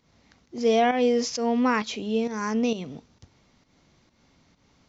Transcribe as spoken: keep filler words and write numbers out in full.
There is so much in a name.